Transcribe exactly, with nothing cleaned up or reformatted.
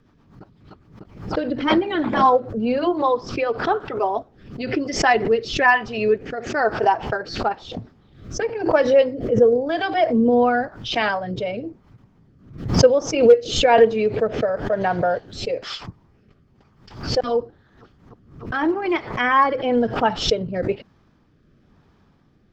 So depending on how you most feel comfortable, you can decide which strategy you would prefer for that first question. Second question is a little bit more challenging. So we'll see which strategy you prefer for number two. So I'm going to add in the question here because